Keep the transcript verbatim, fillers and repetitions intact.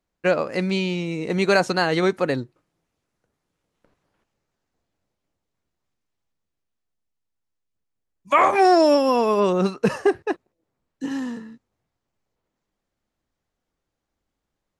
Pero en mi, en mi corazonada, yo voy por él. ¡Vamos!